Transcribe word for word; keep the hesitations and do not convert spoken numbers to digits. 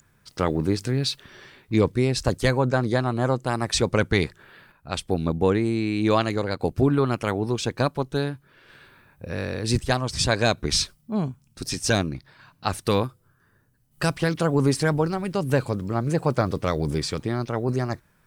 τραγουδίστριες, οι οποίες θα καίγονταν για έναν έρωτα αναξιοπρεπή. Ας πούμε, μπορεί η Ιωάννα Γεωργακοπούλου να τραγουδούσε κάποτε ε, Ζητιάνος της Αγάπης mm. του Τσιτσάνη. Αυτό κάποια άλλη τραγουδίστρια μπορεί να μην το δέχονται, να μην δεχόταν να το τραγουδήσει, ότι είναι ένα τραγούδι ανα...